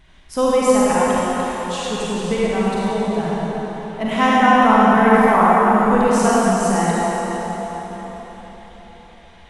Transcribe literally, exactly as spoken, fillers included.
So they set out on a couch which was big enough to hold them, and had not gone very far when the hoodie suddenly said,